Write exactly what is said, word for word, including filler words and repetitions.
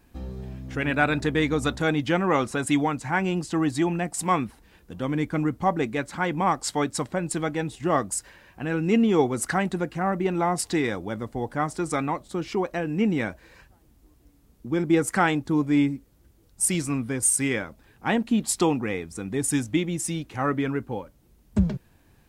Trinidad and Tobago's Attorney General says he wants hangings to resume next month. The Dominican Republic gets high marks for its offensive against drugs. And El Niño was kind to the Caribbean last year. Weather forecasters are not so sure El Niño will be as kind to the season this year. I am Keith Stonegraves, and this is B B C Caribbean Report.